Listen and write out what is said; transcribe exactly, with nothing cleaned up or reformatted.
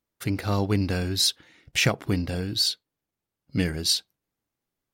in car windows, shop windows, mirrors.